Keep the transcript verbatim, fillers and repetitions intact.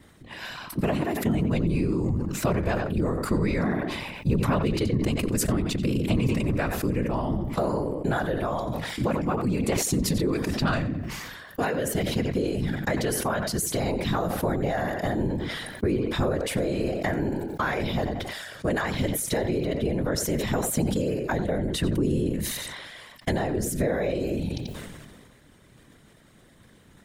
But I had a feeling when you thought about your career, you probably didn't think it was going to be anything about food at all. Oh, not at all. What, what were you destined to do at the time? I was a hippie. I just wanted to stay in California and read poetry. And I had, when I had studied at the University of Helsinki, I learned to weave. And I was very